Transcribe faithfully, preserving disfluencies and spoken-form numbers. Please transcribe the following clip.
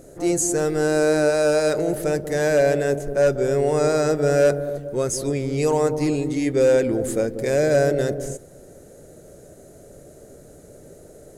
السماء فكانت أبوابا وسيرت الجبال فكانت